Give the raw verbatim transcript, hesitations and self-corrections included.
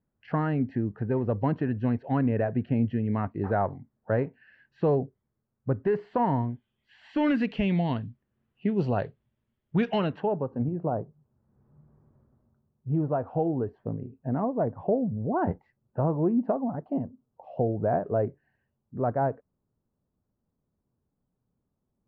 trying to, because there was a bunch of the joints on there that became Junior Mafia's album, right? So, but this song, as soon as it came on, he was like, we're on a tour bus, and he's like, he was like, hold this for me. And I was like, hold what? Dog, what are you talking about? I can't hold that. Like, like I,